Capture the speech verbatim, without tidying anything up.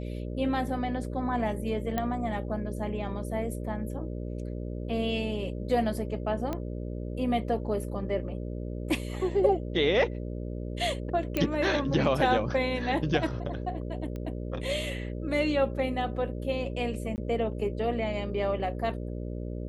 Y más o menos como a las diez de la mañana cuando salíamos a descanso, eh, yo no sé qué pasó y me tocó esconderme ¿Qué? porque me dio Ya va, ya mucha va, pena. ya va. Me dio pena porque él se enteró que yo le había enviado la carta.